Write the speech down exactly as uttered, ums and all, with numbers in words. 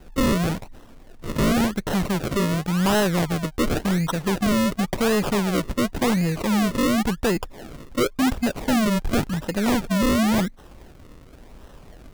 The cattle field and mile rather the bushranger whose name he carries over the three corners on the dream to boot, their intimate friend and partner for the last nine months.